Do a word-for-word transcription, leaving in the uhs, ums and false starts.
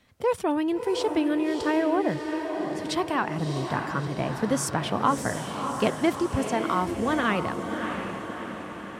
They're throwing in free shipping on your entire order. So check out adam and eve dot com today for this special offer. Get fifty percent off one item.